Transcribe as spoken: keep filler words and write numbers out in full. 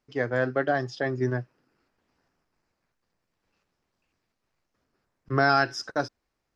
किया था Albert Einstein जी ने। मैं आर्ट्स का